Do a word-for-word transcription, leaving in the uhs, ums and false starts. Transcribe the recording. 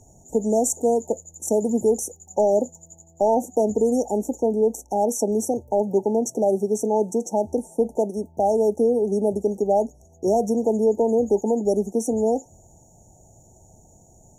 fitness के certificates और of temporary unfit candidates are submission of documents clarification। और जो छात्र फिट कर पाए गए थे री मेडिकल के बाद, या जिन कैंडिडेटों ने डॉक्यूमेंट वेरिफिकेशन में